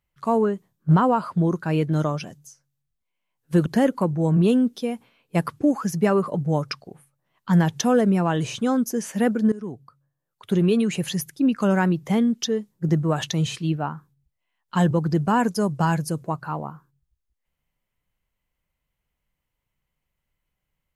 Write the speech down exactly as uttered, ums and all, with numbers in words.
szkoły mała chmurka jednorożec. Wyguterko było miękkie, jak puch z białych obłoczków, a na czole miała lśniący srebrny róg, który mienił się wszystkimi kolorami tęczy, gdy była szczęśliwa, albo gdy bardzo, bardzo płakała.